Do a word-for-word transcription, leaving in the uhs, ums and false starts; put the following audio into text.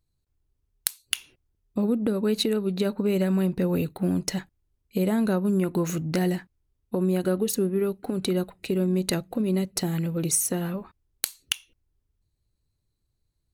Obudde obw'ekiro bujja kubeeramu empewo ekunta era nga bunnyogovu ddala. Omuyaga gusuubirwa okukuntira ku kilomita kkumi na ttaano buli ssaawa.